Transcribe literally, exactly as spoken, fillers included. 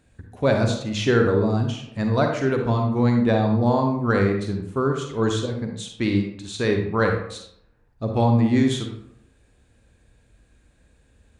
Quest, he shared a lunch and lectured upon going down long grades in first or second speed to save brakes, upon the use of